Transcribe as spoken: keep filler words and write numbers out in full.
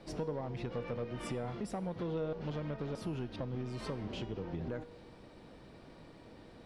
Spodobała mi się ta tradycja i samo to, że możemy też służyć Panu Jezusowi przy grobie.